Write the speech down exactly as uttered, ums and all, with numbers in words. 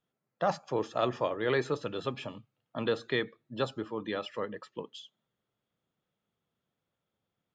Task Force Alpha realizes the deception and escape just before the asteroid explodes.